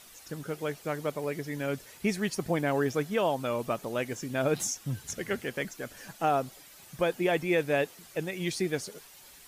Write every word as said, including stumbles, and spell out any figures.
Tim Cook likes to talk about the legacy nodes. He's reached the point now where he's like, you all know about the legacy nodes. It's like, okay, thanks, Tim. Um, but the idea that, and that you see this